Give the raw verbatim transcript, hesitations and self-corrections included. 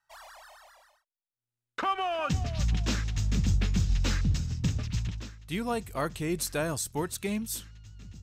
Come on! Do you like arcade-style sports games?